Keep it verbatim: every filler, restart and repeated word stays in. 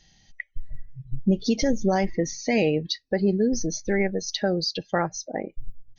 Nikita's life is saved, but he loses three of his toes to frostbite.